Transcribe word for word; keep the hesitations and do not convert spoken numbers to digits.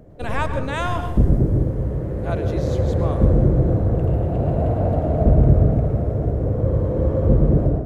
It's going to happen now? How did Jesus respond?